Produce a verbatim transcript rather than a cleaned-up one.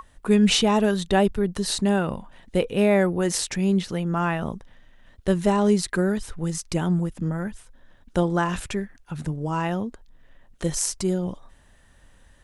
Grim shadows diapered the snow, the air was strangely mild. The valley's girth was dumb with mirth, the laughter of the wild, the still